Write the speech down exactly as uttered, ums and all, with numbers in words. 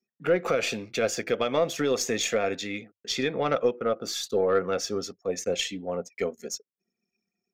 Great question, Jessica. My mom's real estate strategy, she didn't want to open up a store unless it was a place that she wanted to go visit.